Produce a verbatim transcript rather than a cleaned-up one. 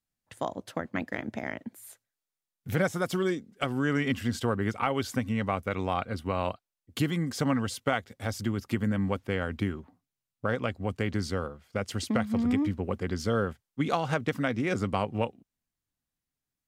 toward my grandparents. Vanessa, that's a really a really interesting story, because I was thinking about that a lot as well. Giving someone respect has to do with giving them what they are due, right? Like what they deserve. That's respectful mm-hmm. to give people what they deserve. We all have different ideas about what